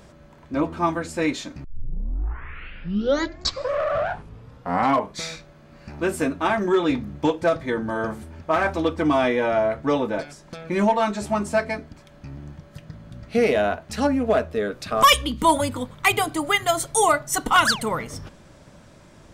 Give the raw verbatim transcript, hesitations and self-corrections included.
No conversation. What? Ouch. Listen, I'm really booked up here, Merv. I have to look through my uh, Rolodex. Can you hold on just one second? Hey, uh, tell you what there, Tom. Fight me, Bullwinkle! I don't do windows or suppositories!